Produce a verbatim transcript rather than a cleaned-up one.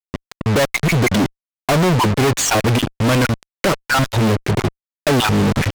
ꯕꯦꯀꯔꯤꯗꯒꯤ ꯑꯅꯧꯕ ꯕ꯭ꯔꯦꯗ ꯁꯥꯕꯒꯤ ꯃꯅꯝ ꯇꯞꯅ ꯍꯣꯡꯂꯛꯄꯗꯨ ꯑꯩ ꯌꯥꯝꯅ ꯅꯨꯡꯉꯥꯏ꯫